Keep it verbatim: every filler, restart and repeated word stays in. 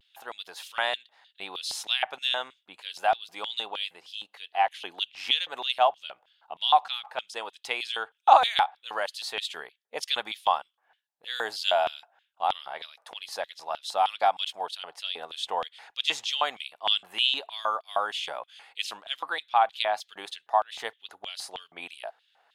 bathroom with his friend, and he was slapping them because that was the only way that he could actually legitimately help them. A mall cop comes in with a taser. Oh yeah, the rest is history. It's going to be fun. There's, uh, I don't know, I got like twenty seconds left, so I don't got much more time to tell you another story. But just join me on The R R Show. It's from Evergreen Podcast, produced in partnership with Wessler Media.